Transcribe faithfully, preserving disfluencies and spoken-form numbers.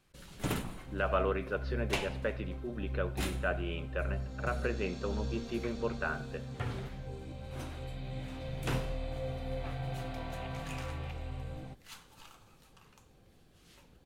La valorizzazione degli aspetti di pubblica utilità di Internet rappresenta un obiettivo importante.